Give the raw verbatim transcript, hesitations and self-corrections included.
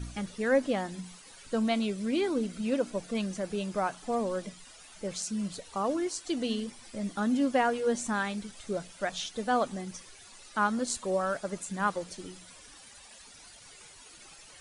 And here again, though many really beautiful things are being brought forward, there seems always to be an undue value assigned to a fresh development on the score of its novelty.